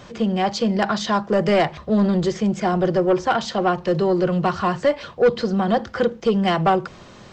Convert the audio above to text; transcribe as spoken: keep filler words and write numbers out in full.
Teňe çenli aşakladı. onuncu sentýabrda bolsa Aşgabatda dollaryň bahasy otuz manat kırk teňe balk.